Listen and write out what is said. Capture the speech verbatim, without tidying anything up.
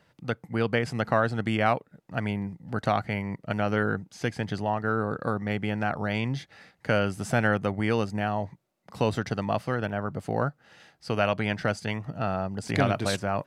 the wheelbase and the car is going to be out. I mean, we're talking another six inches longer or, or maybe in that range, because the center of the wheel is now closer to the muffler than ever before. So that'll be interesting um, to see how that dis- plays out.